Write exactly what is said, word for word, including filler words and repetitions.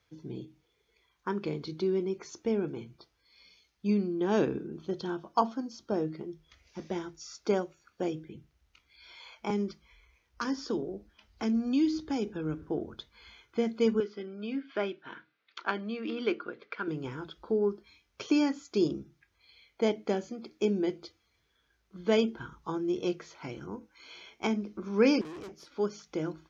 with me. I'm going to do an experiment. You know that I've often spoken about stealth vaping, and I saw a newspaper report that there was a new vapor, a new e-liquid coming out called Clear Steam that doesn't emit vapor on the exhale, and really it's for stealth